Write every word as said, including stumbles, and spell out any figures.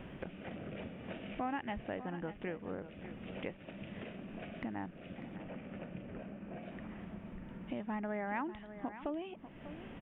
Well, not necessarily going to go through. We're just going to find a way around, hopefully.